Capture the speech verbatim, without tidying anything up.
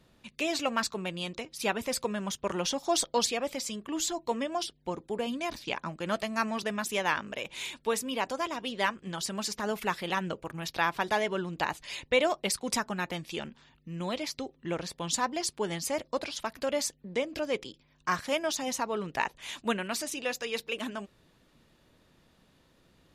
¿Qué es lo más conveniente? Si a veces comemos por los ojos o si a veces incluso comemos por pura inercia, aunque no tengamos demasiada hambre. Pues mira, toda la vida nos hemos estado flagelando por nuestra falta de voluntad, pero escucha con atención. No eres tú, los responsables pueden ser otros factores dentro de ti, ajenos a esa voluntad. Bueno, no sé si lo estoy explicando